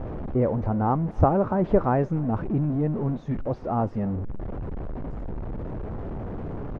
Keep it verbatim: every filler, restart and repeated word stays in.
Er unternahm zahlreiche Reisen nach Indien und Südostasien.